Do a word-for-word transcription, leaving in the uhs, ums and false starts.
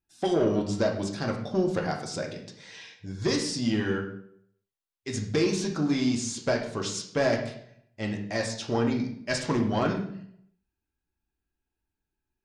folds that was kind of cool for half a second. This year, it's basically spec for spec and S twenty, S twenty-one.